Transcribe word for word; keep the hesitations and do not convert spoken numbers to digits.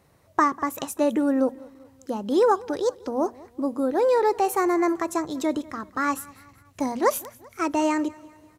Pas S D dulu. Jadi waktu itu Bu Guru nyuruh Tessa nanam kacang ijo di kapas. Terus ada yang di